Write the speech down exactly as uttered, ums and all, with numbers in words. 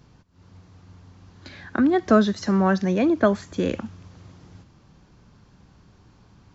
а мне тоже все можно я не толстею